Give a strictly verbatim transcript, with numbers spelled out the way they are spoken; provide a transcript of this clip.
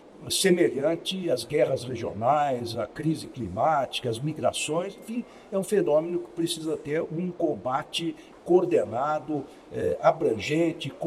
semelhante às guerras regionais, à crise climática, às migrações, enfim, é um fenômeno que precisa ter um combate coordenado, eh, abrangente,